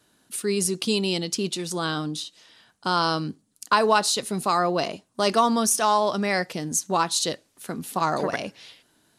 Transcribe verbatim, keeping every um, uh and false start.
free zucchini in a teacher's lounge. Um, I watched it from far away, like almost all Americans watched it from far Correct. away.